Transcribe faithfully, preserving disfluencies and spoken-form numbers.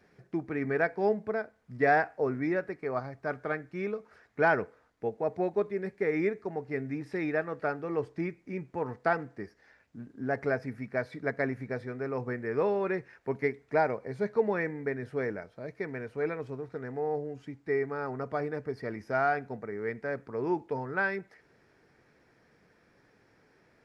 tu primera compra, ya olvídate que vas a estar tranquilo. Claro, poco a poco tienes que ir, como quien dice, ir anotando los tips importantes, la clasificación, la calificación de los vendedores, porque claro, eso es como en Venezuela. Sabes que en Venezuela nosotros tenemos un sistema, una página especializada en compra y venta de productos online.